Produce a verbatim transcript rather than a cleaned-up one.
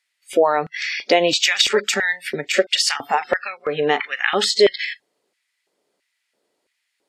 Forum. Denny's just returned from a trip to South Africa where he met with ousted